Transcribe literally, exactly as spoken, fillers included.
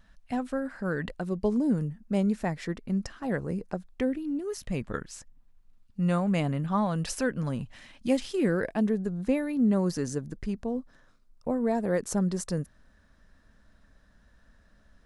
ever heard of a balloon manufactured entirely of dirty newspapers? No man in Holland, certainly, yet here, under the very noses of the people, or rather at some distance,